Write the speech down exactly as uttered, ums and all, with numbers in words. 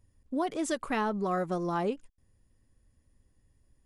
What is a crab larva like?